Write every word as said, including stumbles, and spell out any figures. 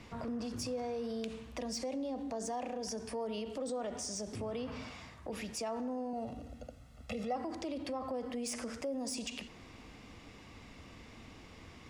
кондиция и трансферния пазар затвори, прозорец затвори официално. Привлякохте ли това, което искахте на всички?